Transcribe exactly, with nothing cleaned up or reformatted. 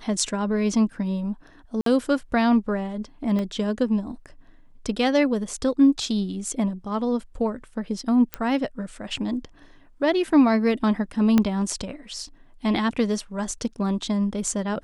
had strawberries and cream, a loaf of brown bread, and a jug of milk, together with a Stilton cheese and a bottle of port for his own private refreshment, ready for Margaret on her coming downstairs, and after this rustic luncheon they set out